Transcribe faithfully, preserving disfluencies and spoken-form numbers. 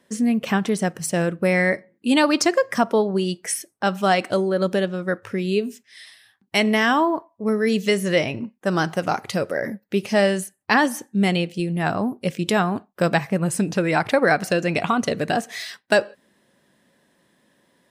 It was an Encounters episode where, you know, we took a couple weeks of like a little bit of a reprieve. And now we're revisiting the month of October because, as many of you know, if you don't, go back and listen to the October episodes and get haunted with us. But